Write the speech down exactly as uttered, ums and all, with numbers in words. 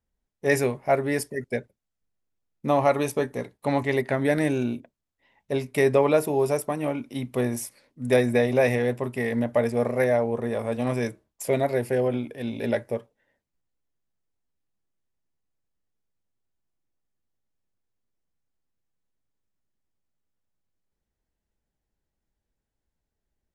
Eso, Harvey Specter. No, Harvey Specter. Como que le cambian el, el que dobla su voz a español y pues desde ahí la dejé ver porque me pareció re aburrida. O sea, yo no sé, suena re feo el, el, el actor.